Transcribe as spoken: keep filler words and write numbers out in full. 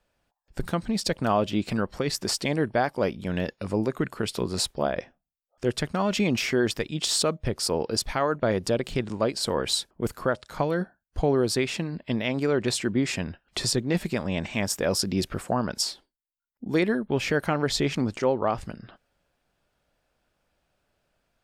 The company's technology can replace the standard backlight unit of a liquid crystal display. Their technology ensures that each subpixel is powered by a dedicated light source with correct color, polarization, and angular distribution to significantly enhance the L C D's performance. Later, we'll share a conversation with Joel Rothman.